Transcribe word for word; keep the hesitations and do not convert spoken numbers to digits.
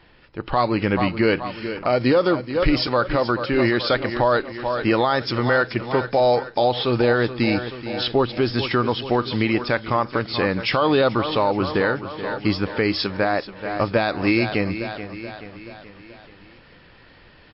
they're probably going to be good. Uh, the other piece of our cover, too, here, second part, the Alliance of American Football, also there at the Sports Business Journal Sports and Media Tech Conference, and Charlie Ebersol was there. He's the face of that of that league, and